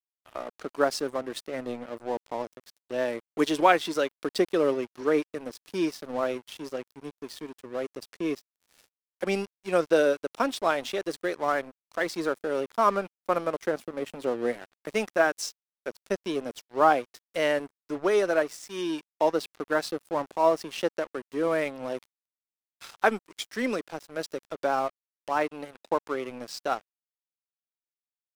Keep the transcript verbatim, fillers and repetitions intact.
uh, progressive understanding of world politics today, which is why she's like particularly great in this piece and why she's like uniquely suited to write this piece. I mean, you know, the, the punchline, she had this great line, crises are fairly common, fundamental transformations are rare. I think that's that's pithy and that's right. And the way that I see all this progressive foreign policy shit that we're doing, like, I'm extremely pessimistic about Biden incorporating this stuff.